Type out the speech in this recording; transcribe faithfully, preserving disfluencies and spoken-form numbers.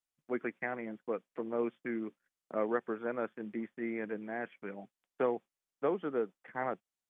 Whately Countyans, but from those who uh, represent us in D C and in Nashville. So those are the kind of